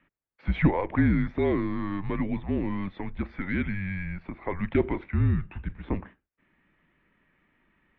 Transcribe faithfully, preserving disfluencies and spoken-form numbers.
C'est sûr, après ça, euh, malheureusement, euh, sans le dire c'est réel et ça sera le cas parce que tout est plus simple.